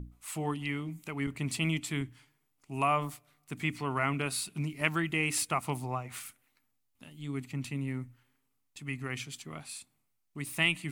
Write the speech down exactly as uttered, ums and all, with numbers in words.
for you, that we would continue to love the people around us in the everyday stuff of life, that you would continue to be gracious to us. We thank you